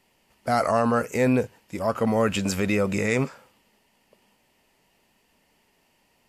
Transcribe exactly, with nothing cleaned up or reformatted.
bat armor in the Arkham Origins video game.